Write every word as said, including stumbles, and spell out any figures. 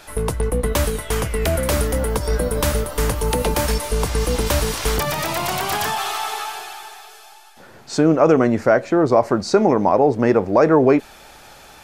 Soon, other manufacturers offered similar models made of lighter weight